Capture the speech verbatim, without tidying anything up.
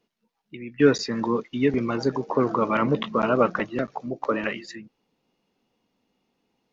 Ibi byose ngo iyo bimaze gukorwa baramutwara bakajya kumukorera izindi